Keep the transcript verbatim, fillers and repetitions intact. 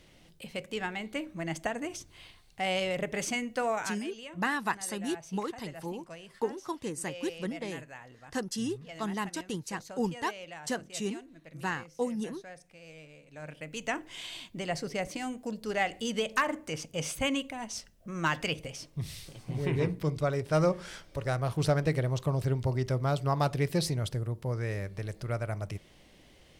Efectivamente, buenas tardes. Eh, represento a Amelia, ba vạn xe buýt mỗi thành phố cũng không thể giải quyết vấn đề, thậm chí còn làm cho tình trạng ùn tắc, chậm chuyến và ô nhiễm. De la Asociación Cultural y de Artes Escénicas Matrices. Muy bien, puntualizado, porque además justamente queremos conocer un poquito más, no a Matrices, sino a este grupo de, de lectura dramática.